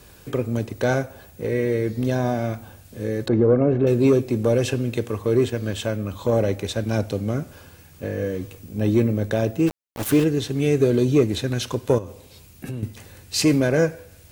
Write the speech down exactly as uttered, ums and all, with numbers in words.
Πραγματικά ε, μια, ε, το γεγονός δηλαδή ότι μπορέσαμε και προχωρήσαμε σαν χώρα και σαν άτομα ε, να γίνουμε κάτι, οφείλεται σε μια ιδεολογία και σε ένα σκοπό. Σήμερα